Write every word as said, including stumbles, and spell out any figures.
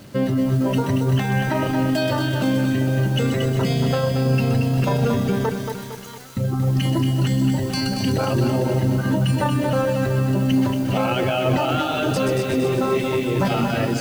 Namo Bhagavate